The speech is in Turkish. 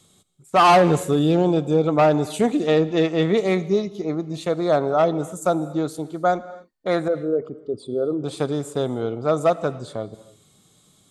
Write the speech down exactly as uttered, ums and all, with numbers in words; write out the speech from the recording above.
Aynısı, yemin ediyorum aynısı. Çünkü ev, ev- evi ev değil ki, evi dışarı yani. Aynısı, sen de diyorsun ki ben evde bir vakit geçiriyorum, dışarıyı sevmiyorum. Sen zaten dışarıda.